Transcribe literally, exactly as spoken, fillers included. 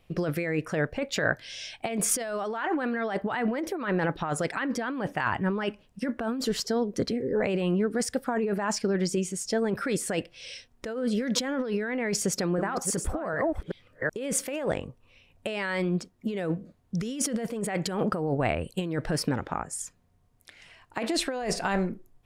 a very clear picture. And so a lot of women are like, well, I went through my menopause. Like, I'm done with that. And I'm like, your bones are still deteriorating. Your risk of cardiovascular disease is still increased. Like those, your genital urinary system without support is failing. And, you know, these are the things that don't go away in your postmenopause. I just realized I'm